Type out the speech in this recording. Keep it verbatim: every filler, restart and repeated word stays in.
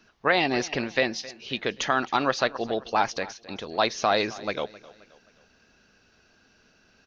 Ran is convinced he could turn unrecyclable plastics into life-size Lego.